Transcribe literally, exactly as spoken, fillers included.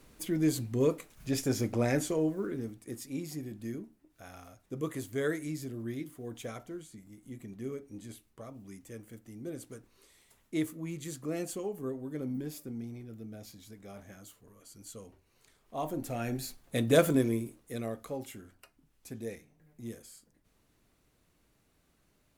through this book just as a glance over, and it's easy to do. Uh, the book is very easy to read, four chapters. You, you can do it in just probably ten, fifteen minutes. But if we just glance over it, we're going to miss the meaning of the message that God has for us. And so oftentimes, and definitely in our culture today, yes,